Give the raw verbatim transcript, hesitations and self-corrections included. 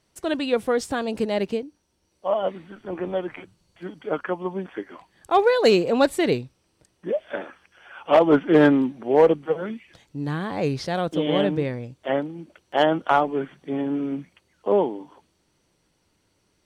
It's going to be your first time in Connecticut? Oh, I was just in Connecticut two, a couple of weeks ago. Oh, really? In what city? Yeah. I was in Waterbury. Nice. Shout out to and, Waterbury. And and I was in, oh,